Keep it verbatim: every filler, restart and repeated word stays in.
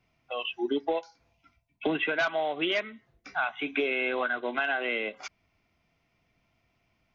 su grupo, funcionamos bien, así que bueno, con ganas de